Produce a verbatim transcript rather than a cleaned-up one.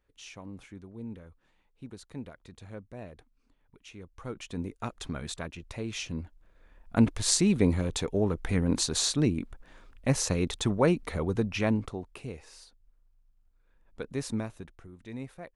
It shone through the window. He was conducted to her bed, which he approached in the utmost agitation, and perceiving her to all appearance asleep, essayed to wake her with a gentle kiss. But this method proved ineffective.